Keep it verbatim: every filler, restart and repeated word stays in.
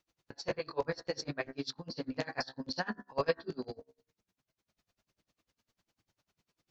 Atzerriko beste zenbait hizkuntzen irakaskuntzan hobetu dugu.